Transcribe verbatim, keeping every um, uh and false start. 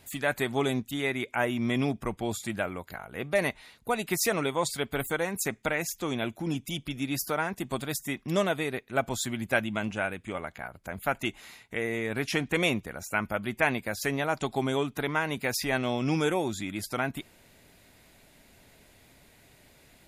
affidate volentieri ai menù proposti dal locale. Ebbene, quali che siano le vostre preferenze, presto in alcuni tipi di ristoranti potreste non avere la possibilità di mangiare più alla carta. Infatti, eh, recentemente la stampa britannica ha segnalato come oltremanica siano numerosi i ristoranti